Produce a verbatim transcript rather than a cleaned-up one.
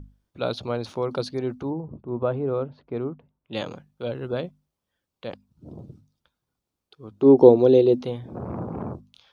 Plus minus four का square root two, to बाहर और square root eleven divided by ten. तो two common ले लेते हैं,